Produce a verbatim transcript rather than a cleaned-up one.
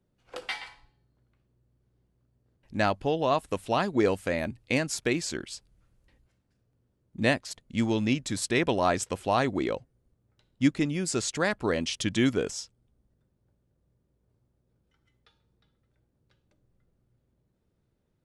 Now pull off the flywheel fan and spacers. Next, you will need to stabilize the flywheel. You can use a strap wrench to do this.